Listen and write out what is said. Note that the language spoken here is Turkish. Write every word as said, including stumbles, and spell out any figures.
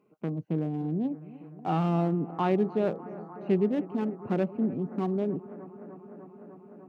Mesela yani. Amm, ayrıca çevirirken parasını insanların